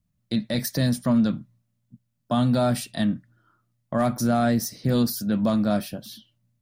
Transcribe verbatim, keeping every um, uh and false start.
It extends from the Bangash and Orakzai hills to the Bangashs.